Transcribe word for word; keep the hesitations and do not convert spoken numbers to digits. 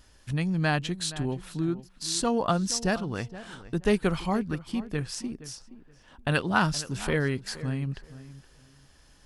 The magic stool flew so unsteadily that they could hardly keep their seats, and at last the fairy exclaimed,